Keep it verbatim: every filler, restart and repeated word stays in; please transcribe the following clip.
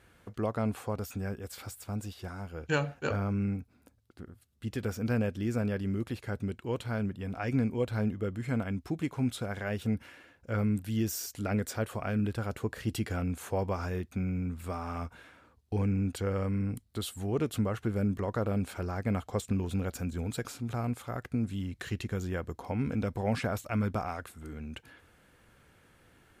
Bloggern vor, das sind ja jetzt fast zwanzig Jahre. Ja, ja. Ähm, bietet das Internet Lesern ja die Möglichkeit, mit Urteilen, mit ihren eigenen Urteilen über Büchern ein Publikum zu erreichen, ähm, wie es lange Zeit vor allem Literaturkritikern vorbehalten war. Und ähm, das wurde zum Beispiel, wenn Blogger dann Verlage nach kostenlosen Rezensionsexemplaren fragten, wie Kritiker sie ja bekommen, in der Branche erst einmal beargwöhnt.